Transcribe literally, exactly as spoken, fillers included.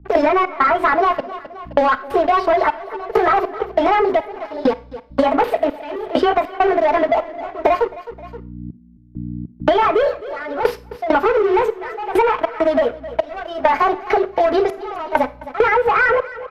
اللي انا عايزه اعملها في واحسن بيها شويه او معايا اللي انا مش داخليه يعني بص مش هي تفكير من الرياضه بقى هي دي يعني بص المفروض ان الناس بتعمل زي ما اللي هو بيبقى خارج وبيلبس كذا انا عايزه اعمل